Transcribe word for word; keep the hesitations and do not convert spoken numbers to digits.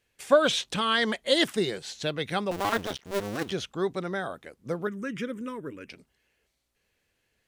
First-time atheists have become the largest religious group in America, the religion of no religion.